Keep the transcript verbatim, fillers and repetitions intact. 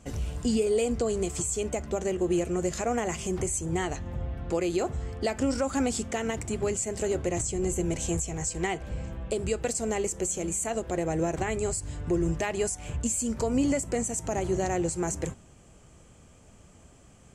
y el lento e ineficiente actuar del gobierno dejaron a la gente sin nada. Por ello, la Cruz Roja Mexicana activó el Centro de Operaciones de Emergencia Nacional, envió personal especializado para evaluar daños, voluntarios y cinco mil despensas para ayudar a los más preocupados.